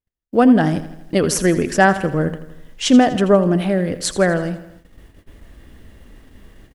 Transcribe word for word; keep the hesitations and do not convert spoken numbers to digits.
One night, it was three weeks afterward, she met Jerome and Harriet squarely.